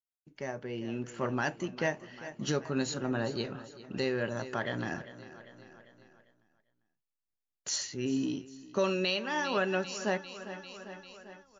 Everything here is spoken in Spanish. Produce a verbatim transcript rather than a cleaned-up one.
Cabe informática, yo con eso no me la llevo, de verdad, para nada. Sí, con nena, bueno, sa-